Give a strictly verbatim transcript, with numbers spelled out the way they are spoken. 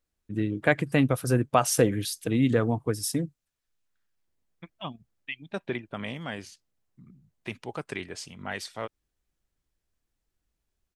De, o que é que tem para fazer de passeios, trilha, alguma coisa assim? Não, tem muita trilha também, mas tem pouca trilha, assim. Mas fa-